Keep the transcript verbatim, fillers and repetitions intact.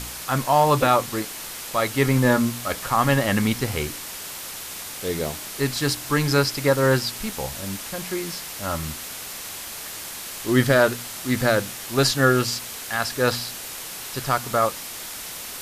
I'm all about re- by giving them a common enemy to hate. There you go. It just brings us together as people and countries. Um, we've had we've had listeners ask us to talk about